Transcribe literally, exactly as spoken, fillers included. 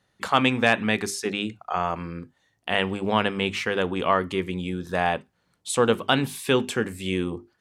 becoming that mega city. Um, and we want to make sure that we are giving you that sort of unfiltered view